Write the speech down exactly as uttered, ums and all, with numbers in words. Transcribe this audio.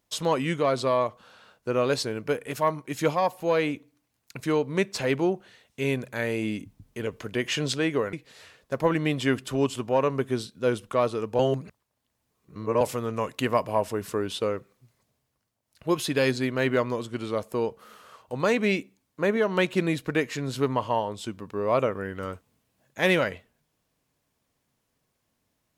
smart you guys are that are listening. But if I'm, if you're halfway, if you're mid-table in a in a predictions league or anything, that probably means you're towards the bottom because those guys at the bottom, but often than not, give up halfway through. So, whoopsie daisy. Maybe I'm not as good as I thought, or maybe maybe I'm making these predictions with my heart on Super Brew. I don't really know. Anyway.